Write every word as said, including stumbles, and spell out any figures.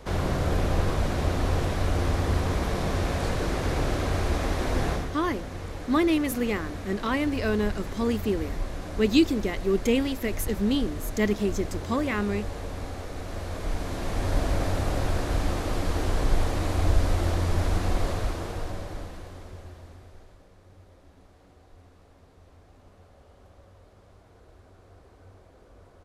Hi, my name is Leanne and I am the owner of Polyphilia, where you can get your daily fix of memes dedicated to polyamory,